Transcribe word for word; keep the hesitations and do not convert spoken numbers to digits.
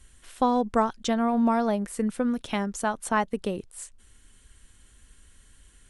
Fall brought General Marlanxon from the camps outside the gates.